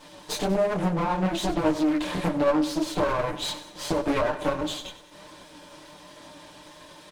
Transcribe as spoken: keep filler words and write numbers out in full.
It's the man who wanders the desert and knows the stars, said the alchemist.